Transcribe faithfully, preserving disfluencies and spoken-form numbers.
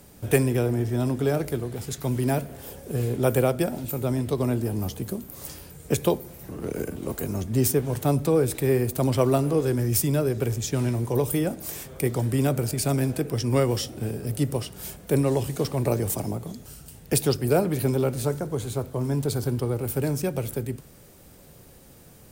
Técnica de medicina nuclear que lo que hace es combinar eh, la terapia, el tratamiento con el diagnóstico. Esto eh, lo que nos dice, por tanto, es que estamos hablando de medicina de precisión en oncología que combina precisamente pues, nuevos eh, equipos tecnológicos con radiofármaco. Este hospital, Virgen de la Risaca, pues es actualmente ese centro de referencia para este tipo